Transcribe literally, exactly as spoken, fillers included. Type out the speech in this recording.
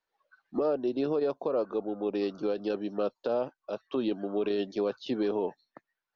Maniriho yakoraga mu Murenge wa Nyabimata atuye mu Murenge wa Kibeho.